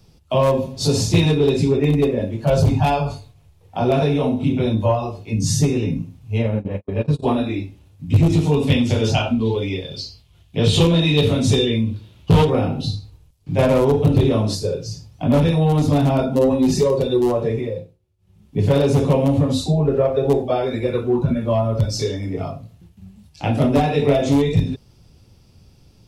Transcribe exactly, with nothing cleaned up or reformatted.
of sustainability within the event, because we have a lot of young people involved in sailing here and there. That is one of the beautiful things that has happened over the years. There's so many different sailing programs that are open to youngsters. And nothing warms my heart more when you see out in the water here. The fellas that come home from school, they drop their book bag, they get a boat, and they go out and sailing in the harbor. And from that, they graduated